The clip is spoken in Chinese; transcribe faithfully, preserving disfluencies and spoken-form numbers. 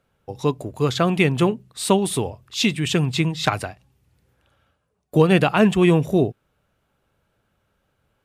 和谷歌商店中搜索戏剧圣经下载。国内的安卓用户